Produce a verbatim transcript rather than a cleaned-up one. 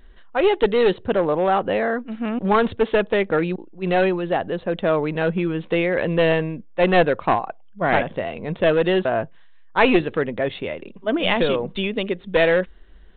All you have to do is put a little out there, mm-hmm. one specific, or you, we know he was at this hotel, we know he was there, and then they know they're caught, right. kind of thing. And so it is, a, I use it for negotiating. Let me ask too. you, do you think it's better